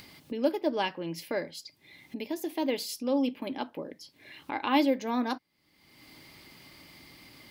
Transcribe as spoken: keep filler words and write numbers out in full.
We look at the black wings first, and because the feathers slowly point upwards, our eyes are drawn up